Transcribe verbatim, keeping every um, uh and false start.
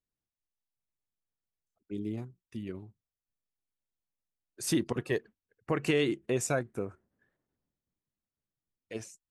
Familia, tío. Sí, porque, porque, exacto. Es,